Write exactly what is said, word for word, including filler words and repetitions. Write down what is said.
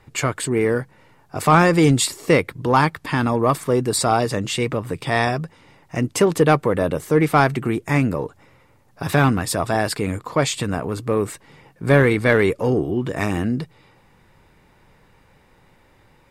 truck's rear, a five-inch thick black panel roughly the size and shape of the cab, and tilted upward at a thirty-five degree angle. I found myself asking a question that was both very, very old and...